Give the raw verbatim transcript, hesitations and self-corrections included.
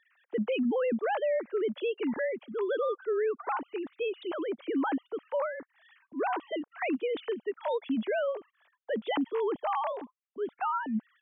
The big boy brother who had taken her to the little Karoo crossing station only two months before, rough and prankish as the colt he drove, but gentle withal, was gone.